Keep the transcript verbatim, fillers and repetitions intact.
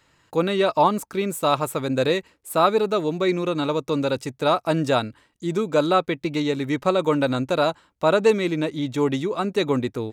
ಕೊನೆಯ on screen ಸಾಹಸವೆಂದರೆ ಸಾವಿರದ ಒಂಬೈನೂರ ನಲವತ್ತೊಂದರ ಚಿತ್ರ ಅಂಜಾನ್, ಇದು ಗಲ್ಲಾಪೆಟ್ಟಿಗೆಯಲ್ಲಿ ವಿಫಲಗೊಂಡ ನಂತರ ಪರದೆ ಮೇಲಿನ ಈ ಜೋಡಿಯು ಅಂತ್ಯಗೊಂಡಿತು.